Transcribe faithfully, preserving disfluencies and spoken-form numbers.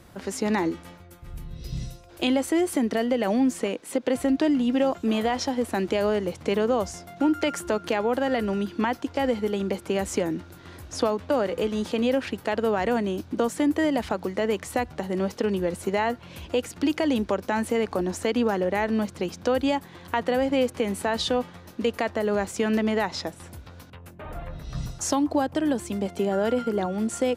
profesional. En la sede central de la UNCE se presentó el libro Medallas de Santiago del Estero dos, un texto que aborda la numismática desde la investigación. Su autor, el ingeniero Ricardo Barone, docente de la Facultad de Exactas de nuestra universidad, explica la importancia de conocer y valorar nuestra historia a través de este ensayo de catalogación de medallas. Son cuatro los investigadores de la UNCE